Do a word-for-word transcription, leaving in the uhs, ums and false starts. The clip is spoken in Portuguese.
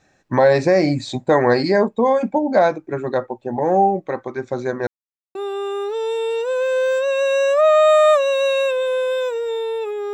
Mas é isso. Então, aí eu tô empolgado pra jogar Pokémon, pra poder fazer a minha.